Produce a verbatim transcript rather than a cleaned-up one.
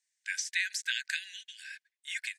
The Stamps dot com mobile app. You can